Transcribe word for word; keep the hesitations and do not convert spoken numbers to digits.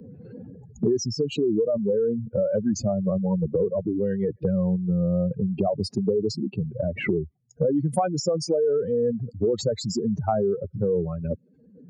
It's essentially what I'm wearing uh, every time I'm on the boat. I'll be wearing it down uh, in Galveston Bay this weekend, actually. Uh, you can find the Sunslayer and Vortex's entire apparel lineup